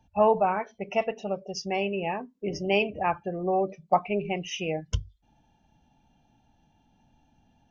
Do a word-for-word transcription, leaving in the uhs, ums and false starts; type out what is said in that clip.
Hobart, the capital of Tasmania, is named after Lord Buckinghamshire.